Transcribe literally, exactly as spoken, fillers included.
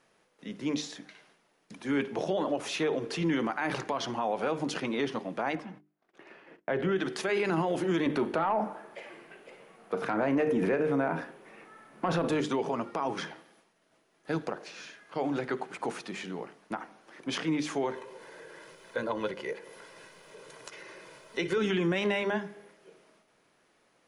Die dienst duurde, begon officieel om tien uur, maar eigenlijk pas om half elf, want ze gingen eerst nog ontbijten. Hij duurde tweeënhalf uur in totaal. Dat gaan wij net niet redden vandaag. Maar zat dus door gewoon een pauze. Heel praktisch. Gewoon een lekker kopje koffie tussendoor. Nou, misschien iets voor een andere keer. Ik wil jullie meenemen